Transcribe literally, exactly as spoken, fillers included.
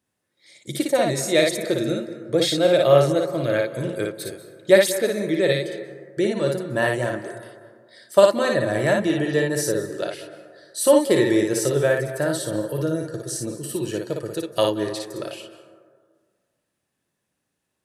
İki tanesi yaşlı kadının başına ve ağzına konarak onu öptü. Yaşlı kadın gülerek, "Benim adım Meryem" dedi. Fatma ile Meryem birbirlerine sarıldılar. Son kelebeği de salıverdikten sonra odanın kapısını usulca kapatıp avluya çıktılar.